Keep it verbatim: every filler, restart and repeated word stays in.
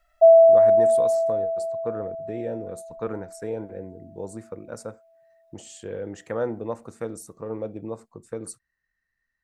الواحد نفسه اصلا يستقر ماديا ويستقر نفسيا، لان الوظيفه للاسف مش مش كمان بنفقد فيها الاستقرار المادي، بنفقد فيها